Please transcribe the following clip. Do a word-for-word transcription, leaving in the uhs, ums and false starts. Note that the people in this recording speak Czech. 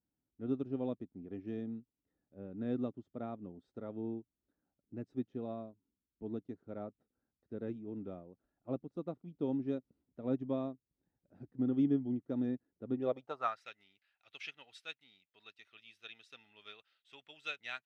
Nedodržovala pitný režim, nejedla tu správnou stravu, necvičila podle těch rad, které jí on dal. Ale podstata tkví v tom, že ta léčba kmenovými buňkami, ta by měla být ta zásadní. A to všechno ostatní, podle těch lidí, s kterými jsem mluvil, jsou pouze nějak